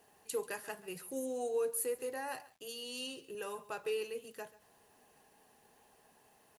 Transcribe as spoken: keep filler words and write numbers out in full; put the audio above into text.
hecho cajas de jugo, etcétera, y los papeles y cartones